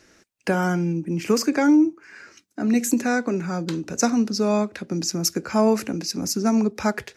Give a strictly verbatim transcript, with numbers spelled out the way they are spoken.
Dann bin ich losgegangen am nächsten Tag und habe ein paar Sachen besorgt, habe ein bisschen was gekauft, ein bisschen was zusammengepackt